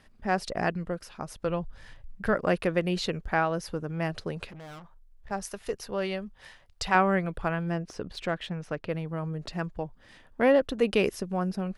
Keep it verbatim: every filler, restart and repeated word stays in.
past Addenbrooke's Hospital, girt like a Venetian palace with a mantling canal, past the Fitzwilliam, towering upon immense obstructions like any Roman temple, right up to the gates of one's own